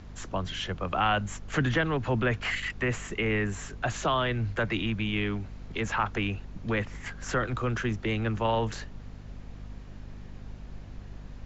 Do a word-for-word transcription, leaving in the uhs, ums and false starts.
sponsorship of ads. For the general public, this is a sign that the E B U is happy with certain countries being involved